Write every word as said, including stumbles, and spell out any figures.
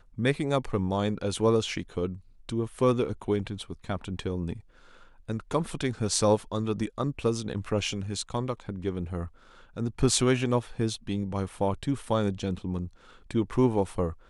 making up her mind as well as she could to a further acquaintance with Captain Tilney, and comforting herself under the unpleasant impression his conduct had given her, and the persuasion of his being by far too fine a gentleman to approve of her,